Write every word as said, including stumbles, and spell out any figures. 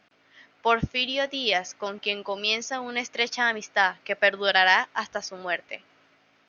Porfirio Díaz con quien comienza una estrecha amistad que perdurará hasta su muerte.